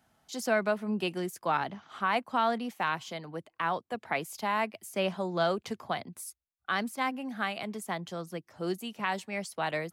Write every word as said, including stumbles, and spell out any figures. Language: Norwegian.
Sorbo from Giggly Squad. High quality fashion without the price tag. Say hello to Quince. I'm snagging high-end essentials like cozy cashmere sweaters,